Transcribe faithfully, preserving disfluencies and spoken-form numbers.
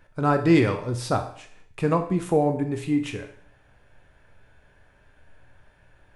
An ideal, as such, cannot be formed in the future.